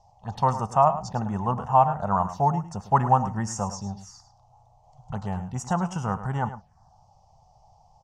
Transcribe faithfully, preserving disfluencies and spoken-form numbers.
And towards the top, it's going to be a little bit hotter at around forty to forty-one degrees Celsius. Again, these temperatures are pretty